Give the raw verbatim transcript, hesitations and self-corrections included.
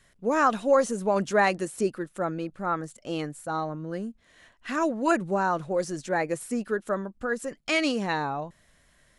"Wild horses won't drag the secret from me," promised Anne solemnly. "How would wild horses drag a secret from a person anyhow?"